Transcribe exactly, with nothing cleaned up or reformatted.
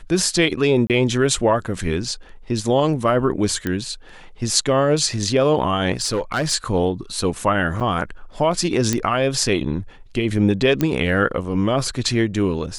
This stately and dangerous walk of his, his long vibrant whiskers, his scars, his yellow eye, so ice-cold, so fire-hot, haughty as the eye of Satan, gave him the deadly air of a musketeer duelist.